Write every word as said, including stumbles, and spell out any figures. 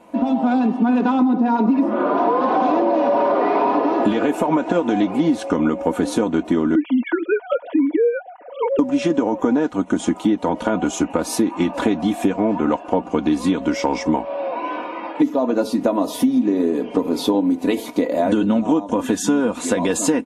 Konferenz, meine Damen und Herren, die ist... Les réformateurs de l'Église, comme le professeur de théologie Joseph Ratzinger, sont obligés de reconnaître que ce qui est en train de se passer est très différent de leur propre désir de changement. De nombreux professeurs s'agaçaient